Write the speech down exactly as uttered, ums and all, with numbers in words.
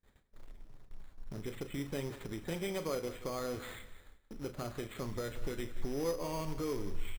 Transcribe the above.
And just a few things to be thinking about as far as the passage from verse thirty-four on goes.